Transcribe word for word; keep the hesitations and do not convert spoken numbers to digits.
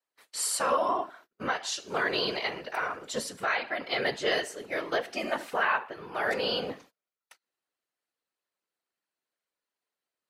so much learning and um, just vibrant images. You're lifting the flap and learning.